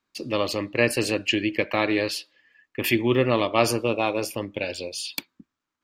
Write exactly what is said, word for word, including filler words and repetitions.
de les empreses adjudicatàries que figuren a la base de dades d'empreses.